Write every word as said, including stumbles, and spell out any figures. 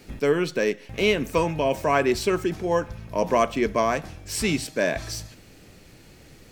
Thursday, and Foam Ball Friday Surf Report, all brought to you by C-Specs.